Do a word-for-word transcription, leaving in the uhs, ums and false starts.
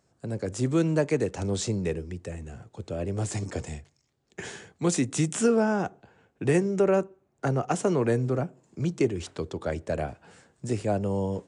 なんか自分だけで楽しんでるみたいなことありませんかね。もし実は連ドラ、あの朝の連ドラ見てる人とかいたら、ぜひあの